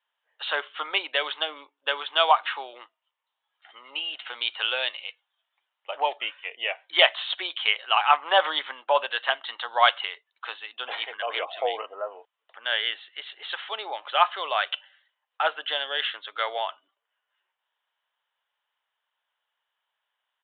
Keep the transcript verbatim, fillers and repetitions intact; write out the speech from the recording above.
so for me, there was no there was no actual need for me to learn it. Like well, to speak it, yeah. Yeah, to speak it. Like I've never even bothered attempting to write it because it doesn't even appeal to me. That'll be a whole other level. But no, it is. It's it's a funny one because I feel like as the generations will go on,